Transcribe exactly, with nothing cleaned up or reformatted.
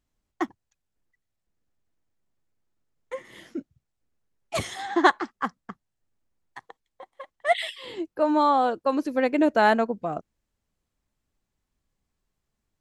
Como, como si fuera que no estaban ocupados.